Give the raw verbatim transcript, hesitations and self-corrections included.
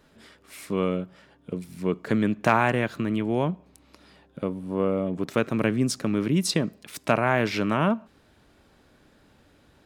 в, в комментариях на него, в, вот в этом раввинском иврите, вторая жена